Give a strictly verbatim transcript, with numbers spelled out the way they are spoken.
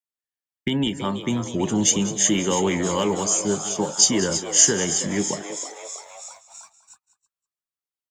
宾利坊滨湖中心是一个位于俄罗斯索契的室内体育馆。